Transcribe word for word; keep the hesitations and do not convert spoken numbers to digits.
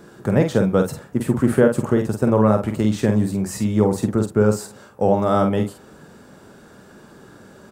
connection. But if you prefer to create a standalone application using C or C plus plus, or uh, make